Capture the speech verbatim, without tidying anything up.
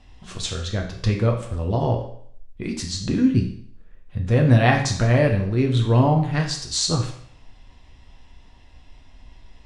Officer's got to take up for the law. It's his duty. And them that acts bad and lives wrong has to suffer.